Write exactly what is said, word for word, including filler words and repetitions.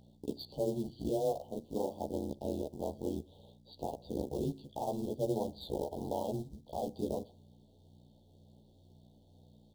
It's Cody here. I hope you're all having a lovely start to the week. Um, if anyone saw online, I did on